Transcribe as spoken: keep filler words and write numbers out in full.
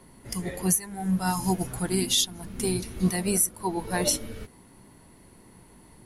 bukoze mu mbaho bukoresha moteri, ndabizi ko buhari.